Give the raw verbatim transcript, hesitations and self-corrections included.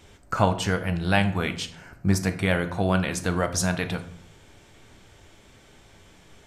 Culture and Language. Mister Gary Cohen is the representative.